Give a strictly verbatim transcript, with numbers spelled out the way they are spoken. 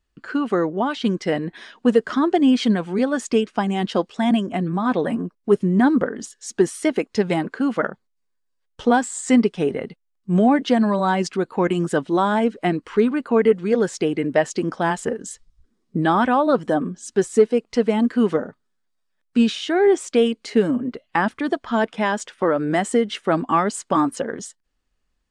Vancouver, Washington, with a combination of real estate financial planning and modeling with numbers specific to Vancouver, plus syndicated, more generalized recordings of live and pre-recorded real estate investing classes, not all of them specific to Vancouver. Be sure to stay tuned after the podcast for a message from our sponsors.